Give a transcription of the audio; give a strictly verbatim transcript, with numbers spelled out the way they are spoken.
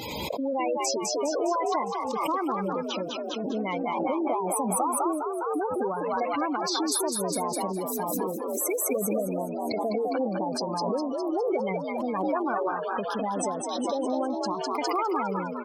Kura ya ce, ‘yan uwata ki kama ni da kyau, ina da abin da zan ba ku. Kuwa ta kama shi saboda kar ya faɗo. Sai sai da nan ta taho kan gajimare, wanda nan tana gamawa ta kira zaki ɗan uwanta ta kama ni.